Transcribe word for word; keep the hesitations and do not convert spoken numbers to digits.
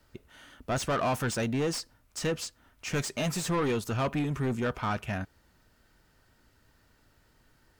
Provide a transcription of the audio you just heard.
Buzzsprout offers ideas, tips, tricks, and tutorials to help you improve your podcast.